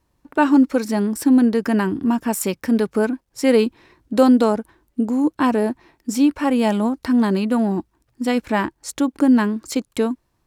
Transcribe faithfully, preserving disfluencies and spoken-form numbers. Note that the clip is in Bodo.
सातवाहनफोरजों सोमोन्दो गोनां माखासे खोन्दोफोर, जेरै दन्दर, गु आरो जि फारियाल' थांनानै दङ, जायफ्रा स्तुप गोनां चैत्य।